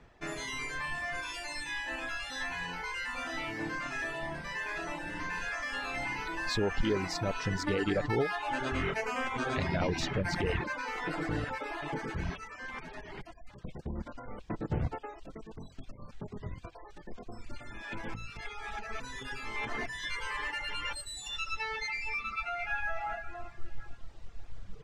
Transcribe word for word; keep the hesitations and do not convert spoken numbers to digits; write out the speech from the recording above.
So here it's not transgated at all, and now it's transgated.